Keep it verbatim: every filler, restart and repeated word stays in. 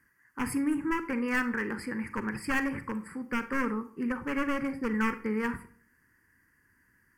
Asimismo, tenían relaciones comerciales con Futa Toro y los bereberes del norte de África.